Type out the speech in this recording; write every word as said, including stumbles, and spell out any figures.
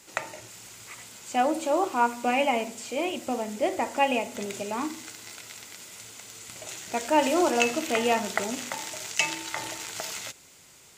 சவு சவு half boil ஆயிடுச்சு. இப்போ வந்து தக்காளி ஆட் பண்ணிக்கலாம். தக்காளியும் ஓரளவுக்கு ஃப்ரை ஆகட்டும்.